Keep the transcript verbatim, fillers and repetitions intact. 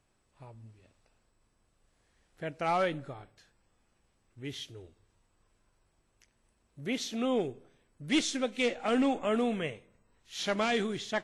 haben wird. Vertraue in Gott, Vishnu. Vishnu विश्व के अणु अणु में समाई हुई शक्ति